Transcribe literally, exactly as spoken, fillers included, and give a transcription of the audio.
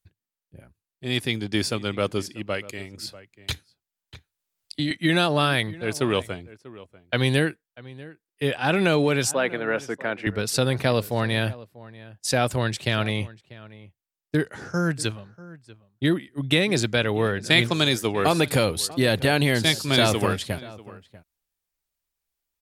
Yeah. Anything to do something about those e-bike gangs. You're not lying. It's a real thing. It's a real thing. I mean, they're. I mean, they're. It, I don't know what it's like in the rest of the country, but Southern California, California, South Orange County, Orange County, there are herds of them. Herds of them. Your gang is a better word. San Clemente is the worst on the coast. Yeah, down here in San South Orange County.